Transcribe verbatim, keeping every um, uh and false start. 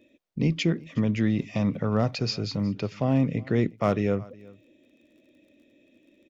Nature, imagery, and eroticism define a great body of